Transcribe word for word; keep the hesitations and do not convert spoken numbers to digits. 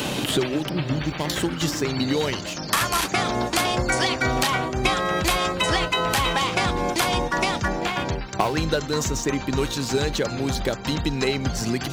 Seu outro vídeo passou de cem milhões. Além da dança ser hipnotizante, a música Pimp Named Slick